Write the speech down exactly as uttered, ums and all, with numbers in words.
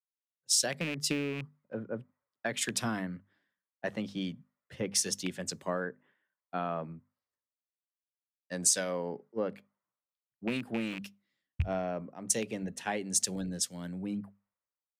a second or two of, of extra time, I think he picks this defense apart. Um, and so, look, wink, wink. Um, I'm taking the Titans to win this one. Wink,